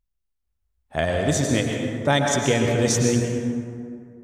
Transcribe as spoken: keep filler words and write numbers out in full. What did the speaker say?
Hey, this is Nick. Thanks again for listening.